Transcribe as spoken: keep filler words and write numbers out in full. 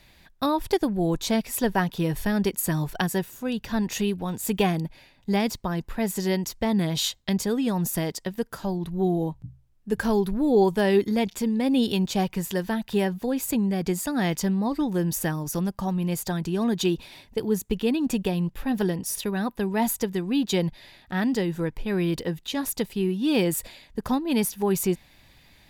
After the war, Czechoslovakia found itself as a free country once again, led by President Beneš until the onset of the Cold War. The Cold War, though, led to many in Czechoslovakia voicing their desire to model themselves on the communist ideology that was beginning to gain prevalence throughout the rest of the region, and over a period of just a few years, the communist voices